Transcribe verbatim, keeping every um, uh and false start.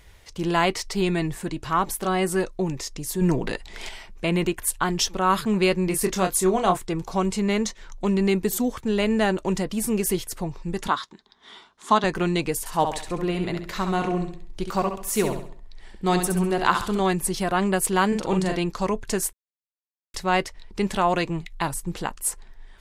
Die Leitthemen für die Papstreise und die Synode. Benedikts Ansprachen werden die Situation auf dem Kontinent und in den besuchten Ländern unter diesen Gesichtspunkten betrachten. Vordergründiges Hauptproblem in Kamerun, die Korruption. neunzehnhundertachtundneunzig errang das Land unter den korruptesten weltweit den traurigen ersten Platz.